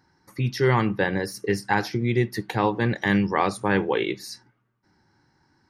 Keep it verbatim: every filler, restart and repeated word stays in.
A feature on Venice is attributed to Kelvin and Rossby waves.